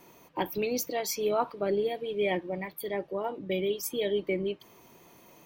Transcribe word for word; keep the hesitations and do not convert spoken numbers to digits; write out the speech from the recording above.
Administrazioak baliabideak banatzerakoan bereizi egiten ditu.